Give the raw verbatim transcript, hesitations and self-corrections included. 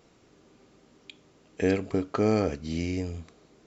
рбк один